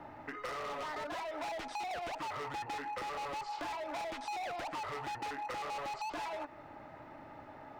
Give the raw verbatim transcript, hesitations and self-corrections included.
I got a lightweight chick, heavyweight ass, lightweight chick, heavyweight ass.